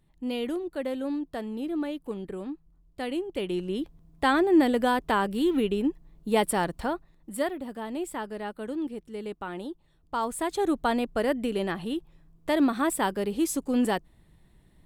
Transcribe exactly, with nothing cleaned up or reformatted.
नेडुम कडलुम तन्नीरमै कुंट्रुम तडिन्तेडिली तान नलगा तागी विडीन याचा अर्थ जर ढगाने सागराकडून घेतलेले पाणी पावसाच्या रूपाने परत दिले नाही तर महासागरही सुकून जातो.